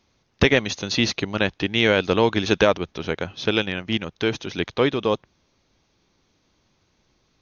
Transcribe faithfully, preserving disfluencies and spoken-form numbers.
Tegemist on siiski mõneti nii-öelda loogilise teadmatusega, selleni on viinud tööstuslik toidutoot-